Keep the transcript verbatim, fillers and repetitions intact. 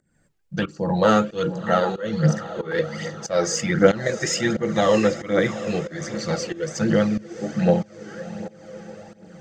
del formato, del programa y más tipo de, o sea, si realmente sí es verdad o no es verdad y como que, o sea, si lo están llevando un poco como